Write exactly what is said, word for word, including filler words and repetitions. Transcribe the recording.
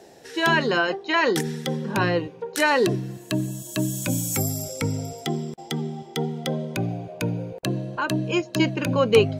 चल चल घर चल। अब इस चित्र को देखिए।